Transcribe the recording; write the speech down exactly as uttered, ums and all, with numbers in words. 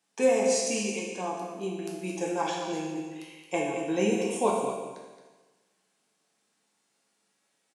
Dêr stie ik dan yn myn wite nachtkleed en in bleate fuotten.